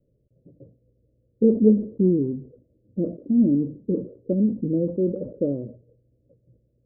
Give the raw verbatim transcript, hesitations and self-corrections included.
It was huge. At times it sent Mildred across.